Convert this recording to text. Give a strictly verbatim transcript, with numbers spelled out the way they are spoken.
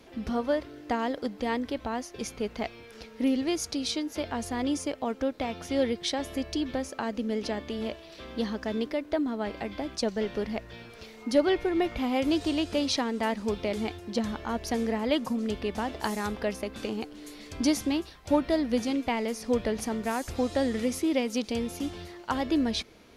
भंवर ताल उद्यान के पास स्थित है। रेलवे स्टेशन से आसानी से ऑटो, टैक्सी और रिक्शा, सिटी बस आदि मिल जाती है। यहाँ का निकटतम हवाई अड्डा जबलपुर है। जबलपुर में ठहरने के लिए कई शानदार होटल हैं, जहाँ आप संग्रहालय घूमने के बाद आराम कर सकते हैं, जिसमें होटल विजन पैलेस, होटल सम्राट, होटल ऋषि रेजिडेंसी आदि मशहूर